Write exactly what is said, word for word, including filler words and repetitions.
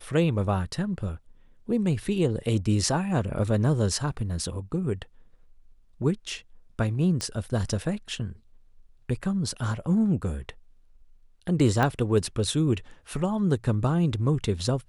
frame of our temper, we may feel a desire of another's happiness or good, which, by means of that affection, becomes our own good, and is afterwards pursued from the combined motives of